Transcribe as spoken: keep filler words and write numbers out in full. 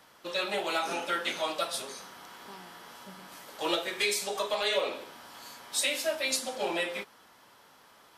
Internet, wala kang thirty contacts. Oh. Kung nagpi-Facebook ka pa ngayon, save sa Facebook mo, may